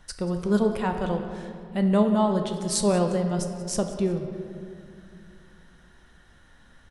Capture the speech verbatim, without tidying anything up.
Go with little capital and no knowledge of the soil they must subdue.